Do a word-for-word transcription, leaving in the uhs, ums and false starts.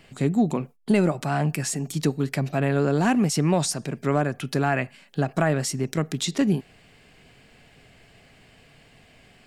che è Google. L'Europa ha anche sentito quel campanello d'allarme e si è mossa per provare a tutelare la privacy dei propri cittadini.